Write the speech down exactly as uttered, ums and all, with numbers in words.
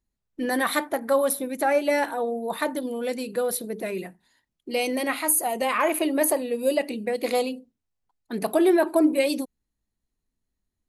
ان انا حتى اتجوز في بيت عيلة او حد من ولادي يتجوز في بيت عيلة. لان انا حاسة ده، عارف المثل اللي بيقول لك البعيد غالي؟ انت كل ما تكون بعيد